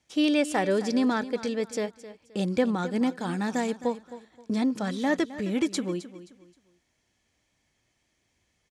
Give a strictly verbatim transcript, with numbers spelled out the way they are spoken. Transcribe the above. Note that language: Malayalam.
ഡൽഹിയിലെ സരോജിനി മാർക്കറ്റിൽ വെച്ച് എൻറെ മകനെ കാണാതായപ്പോ ഞാൻ വല്ലാതെ പേടിച്ചുപോയി.